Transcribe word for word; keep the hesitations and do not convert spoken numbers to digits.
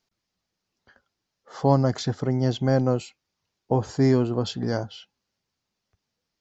φώναξε φρενιασμένος ο θείος Βασιλιάς.